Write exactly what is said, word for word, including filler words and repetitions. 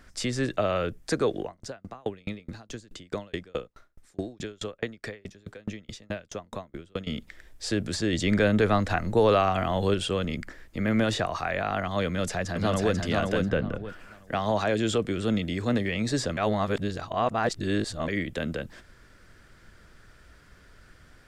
其实呃这个网站八五零零它就是提供了一个服务，就是说，哎，你可以就是根据你现在的状况，比如说你是不是已经跟对方谈过啦，然后或者说你你们有没有小孩啊，然后有没有财产上的问题啊等等的，然后还有就是说，比如说你离婚的原因是什么，要问他非日好啊八十什么语等等。